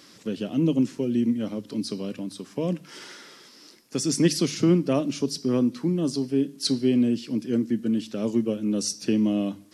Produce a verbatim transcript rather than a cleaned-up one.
welche anderen Vorlieben ihr habt und so weiter und so fort. Das ist nicht so schön, Datenschutzbehörden tun da so we- zu wenig und irgendwie bin ich darüber in das Thema